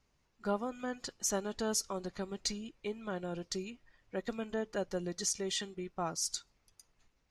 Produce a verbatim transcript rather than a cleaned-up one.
Government senators on the committee, in minority, recommended that the legislation be passed.